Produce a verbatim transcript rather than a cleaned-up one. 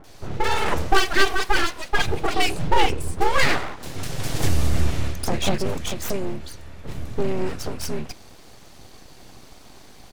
Such as much it seems. Yeah, that's what it seems.